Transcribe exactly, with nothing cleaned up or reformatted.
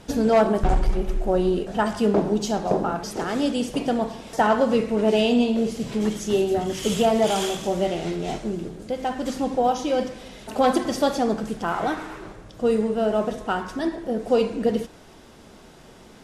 normativni okvir koji prati i omogućava ovakvo stanje, da ispitamo stavove i poverenje institucije i ono što je generalno poverenje u ljude. Tako da smo pošli od koncepta socijalnog kapitala koji je uveo Robert Putnam, koji ga